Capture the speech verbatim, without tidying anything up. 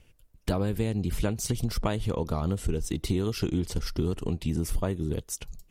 Dabei werden die pflanzlichen Speicherorgane für das ätherische Öl zerstört und dieses freigesetzt.